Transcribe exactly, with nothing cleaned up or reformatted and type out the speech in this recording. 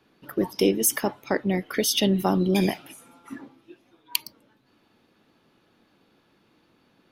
with Davis Cup partner Christian Van Lennep.